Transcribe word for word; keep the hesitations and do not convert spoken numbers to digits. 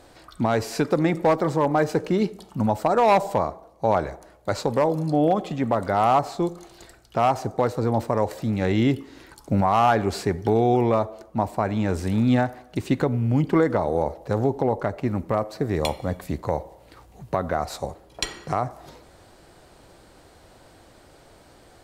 Mas você também pode transformar isso aqui numa farofa. Olha, vai sobrar um monte de bagaço, tá? Você pode fazer uma farofinha aí com alho, cebola, uma farinhazinha, que fica muito legal, ó. Até vou colocar aqui no prato pra você ver, ó, como é que fica, ó, o bagaço, ó, tá?